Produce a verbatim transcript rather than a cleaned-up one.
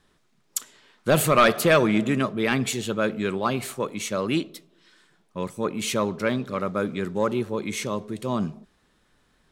Therefore I tell you, do not be anxious about your life, what you shall eat, or what you shall drink, or about your body, what you shall put on.